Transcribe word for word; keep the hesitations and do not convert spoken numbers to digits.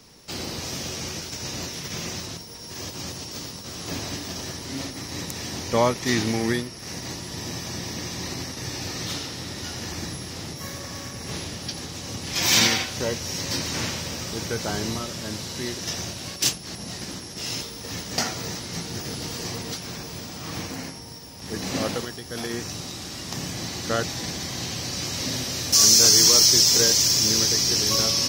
Torch is moving. And it sets with the timer and speed. It automatically cuts and the reverse is pressed pneumatic cylinder.